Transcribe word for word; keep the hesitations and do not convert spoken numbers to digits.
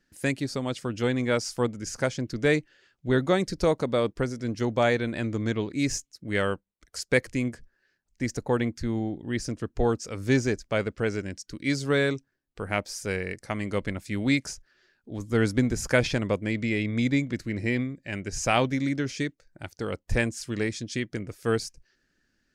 Thank you so much for joining us for the discussion today. We're going to talk about President Joe Biden and the Middle East. We are expecting, at least according to recent reports, a visit by the president to Israel, perhaps uh, coming up in a few weeks. There has been discussion about maybe a meeting between him and the Saudi leadership after a tense relationship in the first